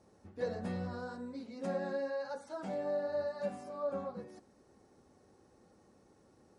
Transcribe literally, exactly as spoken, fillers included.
دل من میگیره از همه سراغت